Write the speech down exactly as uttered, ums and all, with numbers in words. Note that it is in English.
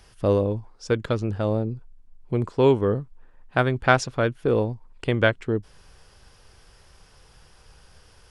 fellow," said Cousin Helen, when Clover, having pacified Phil, came back to report.